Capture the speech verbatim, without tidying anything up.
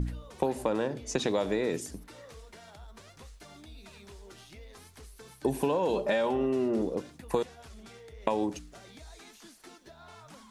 Fofa, né? Você chegou a ver esse? O Flow é um... Foi o último.